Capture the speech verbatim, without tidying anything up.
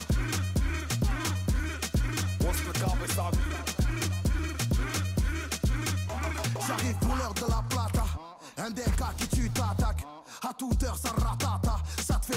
On se peut taper ça. J'arrive pour l'heure de la plata. Un des cas qui tue t'attaque. À toute heure ça ratata. Ça te fait